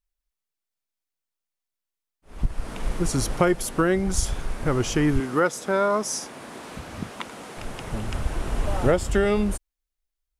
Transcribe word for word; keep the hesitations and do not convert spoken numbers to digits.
This is Pipe Springs. Have a shaded rest house, restrooms.